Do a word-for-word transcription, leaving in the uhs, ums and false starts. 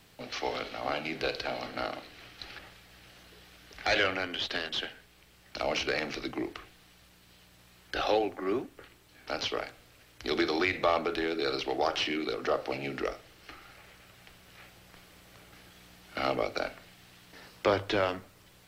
For it. Now, I need that tower now. I don't understand, sir. I want you to aim for the group. The whole group? That's right. You'll be the lead bombardier. The others will watch you. They'll drop when you drop. How about that? But, um,